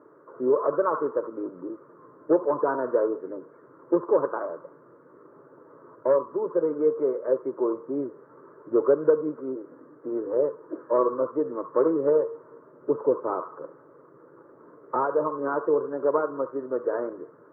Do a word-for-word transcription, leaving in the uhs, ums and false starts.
कि वो अदना सी तकलीफ दी, वो पहुंचाना जायज नहीं, उसको हटाया जाए। और दूसरे ये कि ऐसी कोई चीज जो गंदगी की चीज है और मस्जिद में पड़ी है उसको साफ करें। आज हम यहाँ से उठने के बाद मस्जिद में जाएंगे,